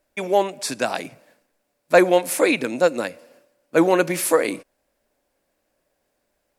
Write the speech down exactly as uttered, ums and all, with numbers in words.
you want today? They want freedom, don't they? They want to be free.